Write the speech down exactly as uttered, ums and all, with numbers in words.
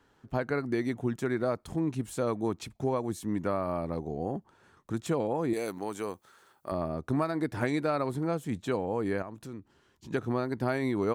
발가락 네 개 골절이라 통 깁스하고 집콕하고 있습니다라고. 그렇죠. 예, 뭐 저 아, 그만한 게 다행이다라고 생각할 수 있죠. 예, 아무튼 진짜 그만한 게 다행이고요.